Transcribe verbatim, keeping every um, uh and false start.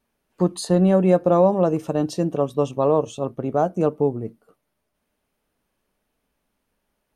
Potser n'hi hauria prou amb la diferència entre els dos valors, el privat i el públic.